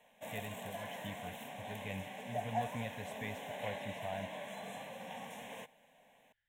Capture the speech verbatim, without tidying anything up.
get into it much deeper. Because again, we've been looking at this space for quite some time.